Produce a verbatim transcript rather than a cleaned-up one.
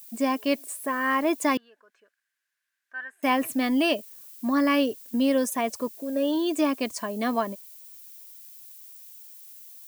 Jacket साह्रै चाहिएको थियो, तर सेल्सम्यानले मलाई मेरो साइजको कुनै ज्याकेट छैन भने।